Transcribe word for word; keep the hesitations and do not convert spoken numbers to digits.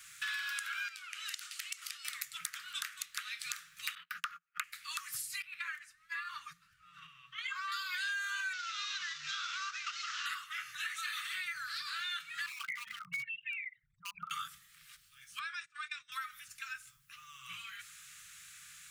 Why am I throwing up more of this guts?